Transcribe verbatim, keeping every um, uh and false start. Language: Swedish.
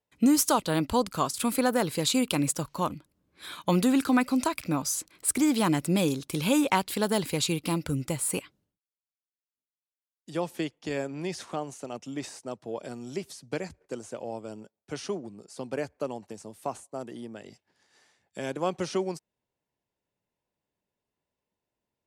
Nu startar en podcast från Philadelphia kyrkan i Stockholm. Om du vill komma i kontakt med oss, skriv gärna ett mejl till hej at philadelphiakyrkan punkt se. Jag fick nyss chansen att lyssna på en livsberättelse av en person som berättade någonting som fastnade i mig. Det var en person